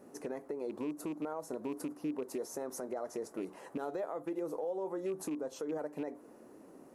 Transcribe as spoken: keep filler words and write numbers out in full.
It's connecting a Bluetooth mouse and a Bluetooth keyboard to your Samsung Galaxy S three. Now there are videos all over YouTube that show you how to connect